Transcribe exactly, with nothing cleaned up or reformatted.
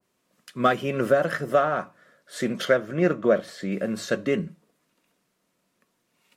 Mae hi'n ferch dda sy'n trefnu'r gwersi yn sydyn.